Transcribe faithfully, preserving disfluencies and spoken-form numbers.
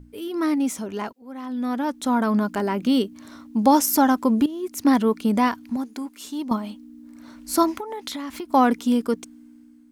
धेरै मानिसहरूलाई ओह्राल्न र चढाउनका लागि बस सडकको बिचमा रोकिँदा म दुखी भएँ। सम्पूर्ण ट्राफिक अड्किएको थियो।